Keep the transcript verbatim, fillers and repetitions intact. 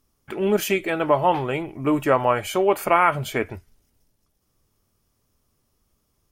It ûndersyk en de behanneling bliuwt hja mei in soad fragen sitten.